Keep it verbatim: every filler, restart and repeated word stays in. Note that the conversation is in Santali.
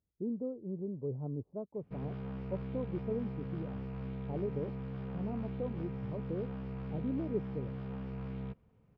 ᱤᱧ ᱫᱚ ᱤᱧᱨᱮᱱ ᱵᱚᱭᱦᱟ ᱢᱤᱥᱨᱟ ᱠᱚ ᱥᱟᱶ ᱚᱠᱛᱚ ᱵᱤᱛᱟᱹᱣᱤᱧ ᱠᱩᱥᱤᱭᱟᱜᱼᱟ᱾ ᱟᱞᱮ ᱫᱚ ᱥᱟᱱᱟᱢ ᱚᱠᱛᱚ ᱢᱤᱫ ᱫᱷᱟᱣᱛᱮ ᱟᱹᱰᱤᱞᱮ ᱨᱟᱹᱥᱠᱟᱹᱭᱟ।